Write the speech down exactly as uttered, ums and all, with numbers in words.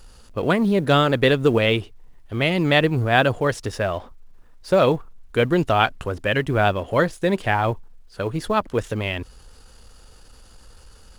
But when he had gone a bit of the way, a man met him who had a horse to sell. So Gudbrand thought 'twas better to have a horse than a cow, so he swapped with the man.